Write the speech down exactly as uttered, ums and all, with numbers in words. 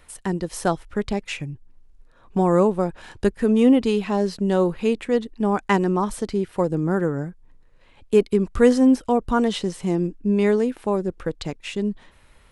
and of self-protection. Moreover, the community has no hatred nor animosity for the murderer. It imprisons or punishes him merely for the protection